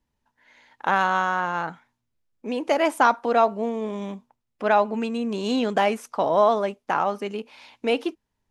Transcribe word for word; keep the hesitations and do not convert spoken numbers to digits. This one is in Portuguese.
a me interessar por algum por algum menininho da escola e tal. Ele meio que